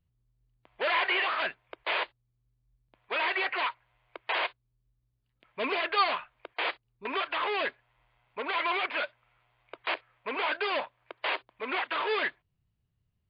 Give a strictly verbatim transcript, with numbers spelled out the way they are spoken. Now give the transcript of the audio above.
ولا حد يدخل ولا حد يطلع. ممنوع الدوخ، ممنوع تخول، ممنوع المماطل، ممنوع الدوخ، ممنوع تخول.